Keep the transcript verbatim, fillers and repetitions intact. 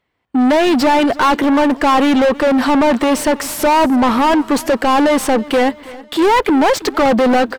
नहीं जाइन आक्रमणकारी लोकनि हमर देशक सब महान पुस्तकालय सबके किएक नष्ट कऽ देलक।